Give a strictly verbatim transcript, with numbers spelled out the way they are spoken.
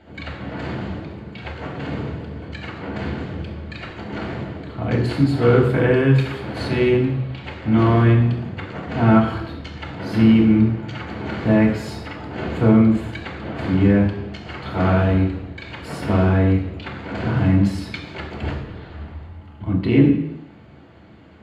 dreizehn, zwölf, elf, zehn, neun, acht, sieben, sechs, fünf, vier, drei, zwei, eins. Und den